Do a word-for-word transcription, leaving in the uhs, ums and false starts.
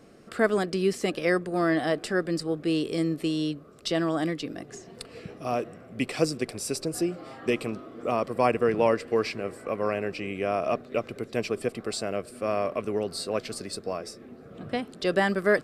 Prevalent do you think airborne uh, turbines will be in the general energy mix? Uh, because of the consistency, they can uh, provide a very large portion of, of our energy, uh, up, up to potentially fifty percent of, uh, of the world's electricity supplies. Okay. JoeBan Boisvert.